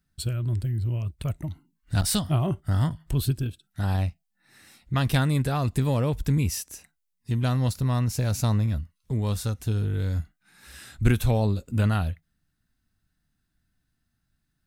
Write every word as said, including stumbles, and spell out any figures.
säga någonting som var tvärtom. Alltså? Ja, Aha. positivt. Nej, man kan inte alltid vara optimist. Ibland måste man säga sanningen, oavsett hur brutal den är.